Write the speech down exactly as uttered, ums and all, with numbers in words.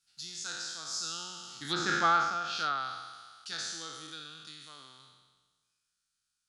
de insatisfação e você passa a achar que a sua vida não tem valor.